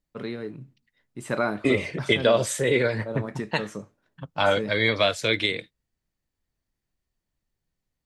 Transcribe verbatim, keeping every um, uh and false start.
río y, y cerraba el Y, juego. y todo Era, sí, bueno. era muy chistoso. A, a Sí. mí me pasó que